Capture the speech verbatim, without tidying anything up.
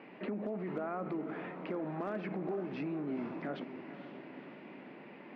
Aqui um convidado que é o Mágico Goldini.